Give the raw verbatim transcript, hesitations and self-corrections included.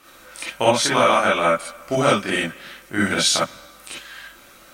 olla sillä lähellä, että puheltiin yhdessä